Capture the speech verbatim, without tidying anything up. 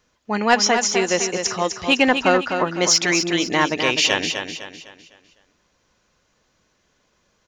When websites do this, it's called pig in a poke or mystery meat navigation.